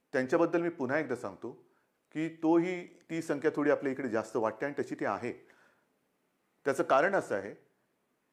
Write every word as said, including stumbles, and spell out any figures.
त्यांच्याबद्दल मी पुन्हा एकदा सांगतो की तोही ती संख्या थोडी आपल्या इकडे जास्त वाटते आणि तशी ती आहे. त्याचं कारण असं आहे